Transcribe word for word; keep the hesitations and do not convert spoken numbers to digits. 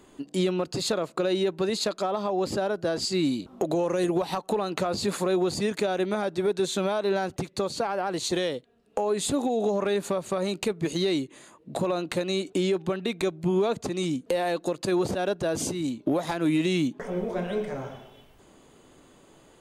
iyo marti sharaf kale iyo badi shaqaalaha wasaaraddaasi ugu horeyn waxa kulankaasi furay wasiirka arrimaha dibadda Soomaaliland Doctor Saad Cali Shire oo isagu ugu horeey faahfaahin ka bixiyay kulankani iyo bandhiga buugaagtani ee ay qortay wasaaraddaasi waxaanu yiri waxaan ugu qancin karaa